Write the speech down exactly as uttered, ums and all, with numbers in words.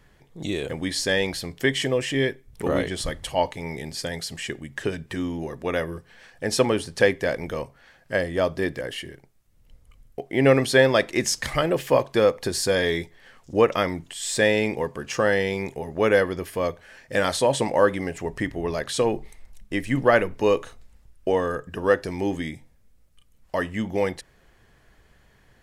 Yeah. And we saying some fictional shit, but right. we just like talking and saying some shit we could do or whatever. And somebody was to take that and go, hey, y'all did that shit. You know what I'm saying? Like, it's kind of fucked up to say what I'm saying or portraying or whatever the fuck. And I saw some arguments where people were like, so if you write a book or direct a movie, are you going to